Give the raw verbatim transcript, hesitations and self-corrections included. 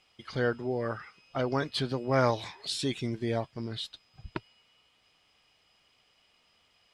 declared war, I went to the well, seeking the alchemist.